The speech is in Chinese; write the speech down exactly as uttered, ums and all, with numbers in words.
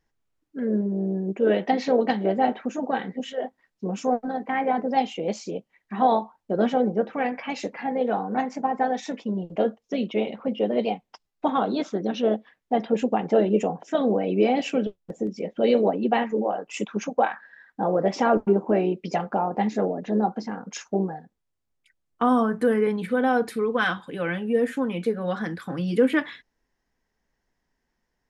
嗯，对，但是我感觉在图书馆就是怎么说呢，大家都在学习，然后有的时候你就突然开始看那种乱七八糟的视频，你都自己觉会觉得有点不好意思，就是在图书馆就有一种氛围约束着自己，所以我一般如果去图书馆，呃，我的效率会比较高，但是我真的不想出门。哦，对对，你说到图书馆有人约束你，这个我很同意。就是